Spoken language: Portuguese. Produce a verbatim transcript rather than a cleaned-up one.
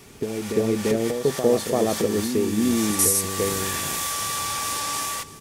Tem uma ideia, tem uma ideia onde eu posso falar pra você isso, tem...